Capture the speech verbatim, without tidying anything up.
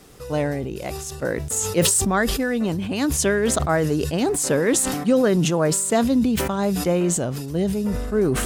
clarity experts. If smart hearing enhancers are the answers, you'll enjoy seventy-five days of living proof